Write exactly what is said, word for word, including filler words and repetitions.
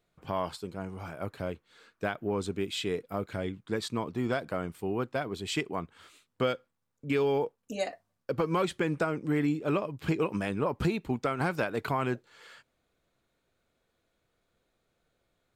past and going, right, okay, that was a bit shit. Okay, let's not do that going forward. That was a shit one. But you're... Yeah. But most men don't really... A lot of people, a lot of men, a lot of people don't have that. They kind of...